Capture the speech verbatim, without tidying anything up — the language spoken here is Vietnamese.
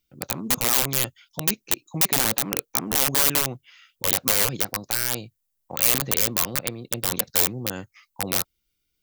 mà tắm rất là lâu nha, không biết không biết cái nào tắm được tắm lâu ghê luôn. Còn giặt đồ thì giặt bằng tay, còn em thì em bận em em toàn giặt tiệm mà, còn giặt